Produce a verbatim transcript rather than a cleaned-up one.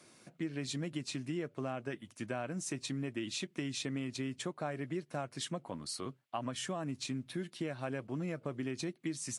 Bir rejime geçildiği yapılarda iktidarın seçimle değişip değişemeyeceği çok ayrı bir tartışma konusu, ama şu an için Türkiye hala bunu yapabilecek bir sistem